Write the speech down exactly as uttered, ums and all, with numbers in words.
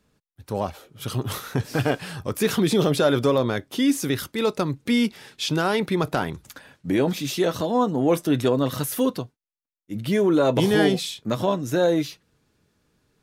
מטורף. הוציא חמישים וחמישה אלף דולר מהכיס והכפיל אותם פי שניים, פי מאתיים. ביום שישי האחרון, וול סטריט ג'ורנל חשפו אותו. הגיעו לבחור. הנה האיש. נכון, זה האיש.